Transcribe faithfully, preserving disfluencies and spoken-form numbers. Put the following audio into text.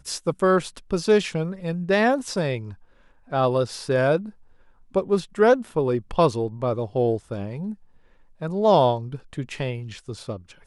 It's the first position in dancing, Alice said, but was dreadfully puzzled by the whole thing, and longed to change the subject.